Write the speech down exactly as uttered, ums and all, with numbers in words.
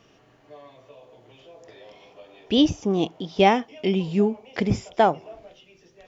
песня я лью кристалл